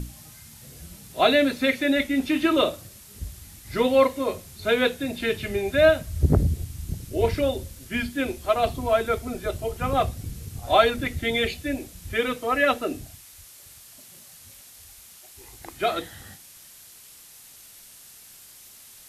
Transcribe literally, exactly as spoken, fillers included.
Al эми seksen экинчи жылы Жогорку Советтин чечиминде ошол биздин Кара Суу айыл өкмүнүн же Токжаңак айылдык кеңештин территориясын